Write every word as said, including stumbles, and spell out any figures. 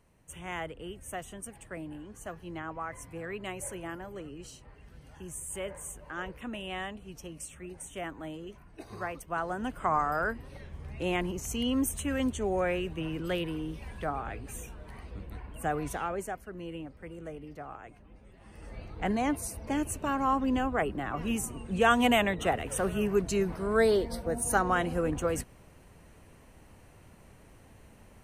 He's had eight sessions of training, so he now walks very nicely on a leash. He sits on command, he takes treats gently, he rides well in the car, and he seems to enjoy the lady dogs. So he's always up for meeting a pretty lady dog. And that's that's about all we know right now. He's young and energetic, so he would do great with someone who enjoys